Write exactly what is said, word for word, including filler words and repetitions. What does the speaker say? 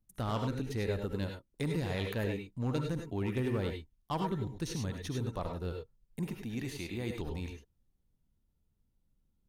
സ്ഥാപനത്തിൽ ചേരാത്തതിന് എന്റെ അയൽക്കാരി മുടന്തൻ ഒഴികഴിവായി അവളുടെ മുത്തശ്ശി മരിച്ചുവെന്ന് പറഞ്ഞത് എനിക്ക് തീരെ ശരിയായി തോന്നിയില്ല.